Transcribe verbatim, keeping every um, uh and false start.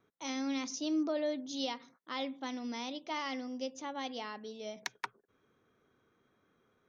È una simbologia alfanumerica a lunghezza variabile.